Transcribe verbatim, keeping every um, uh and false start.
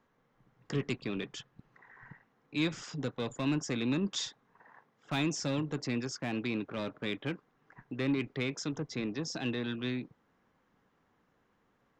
critic unit. If the performance element finds out the changes can be incorporated, then it takes out the changes and it will be